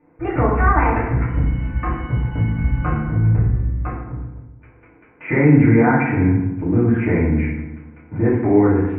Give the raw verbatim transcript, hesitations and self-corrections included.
你走开来。Change reaction, loose change. This board is